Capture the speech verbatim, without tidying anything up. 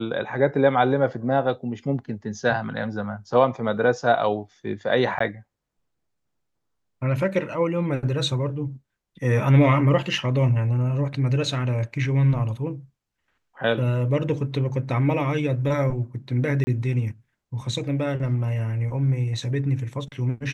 الحاجات اللي هي معلمة في دماغك ومش ممكن تنساها من أيام زمان، سواء في مدرسة أو في, في أي حاجة؟ انا فاكر اول يوم مدرسه برضو. آه، انا ما ما رحتش حضانه، يعني انا رحت المدرسه على كي جي واحد على طول. حلو. فبرضو كنت كنت عمال اعيط بقى، وكنت مبهدل الدنيا. وخاصه بقى لما يعني امي سابتني في الفصل ومشيت.